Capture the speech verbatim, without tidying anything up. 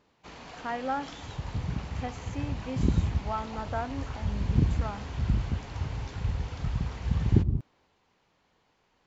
Kailash, Kashi Vishwanathan and Mitra.